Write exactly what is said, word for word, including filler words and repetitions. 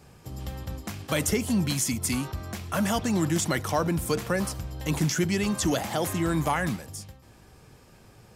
By taking B C T, I'm helping reduce my carbon footprint and contributing to a healthier environment.